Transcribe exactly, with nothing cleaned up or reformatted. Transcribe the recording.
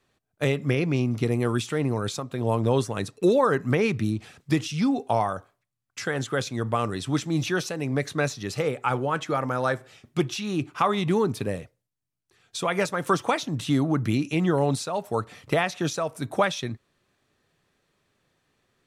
It may mean getting a restraining order, something along those lines. Or it may be that you are transgressing your boundaries, which means you're sending mixed messages. Hey, I want you out of my life, but gee, how are you doing today? So I guess my first question to you would be, in your own self-work, to ask yourself the question,